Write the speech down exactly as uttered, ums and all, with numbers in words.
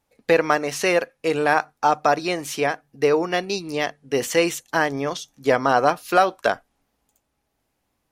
permanecer en la apariencia de una niña de seis años llamada Flauta.